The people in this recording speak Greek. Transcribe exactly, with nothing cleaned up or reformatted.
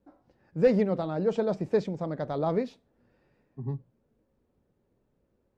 Δεν γινόταν αλλιώς, έλα στη θέση μου θα με καταλάβεις. Mm-hmm.